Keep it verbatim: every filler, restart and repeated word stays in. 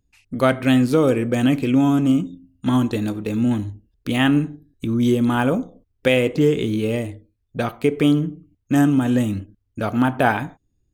Got Rwenzori bene kilwongo ni Mountain of the Moon pien i wiye malo pe tye iye dok ki piny nen maleng dok matar.